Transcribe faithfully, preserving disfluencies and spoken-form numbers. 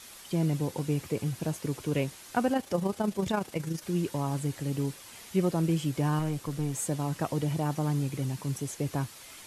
nebo objekty infrastruktury. A vedle toho tam pořád existují oázy klidu. Život tam běží dál, jako by se válka odehrávala někde na konci světa.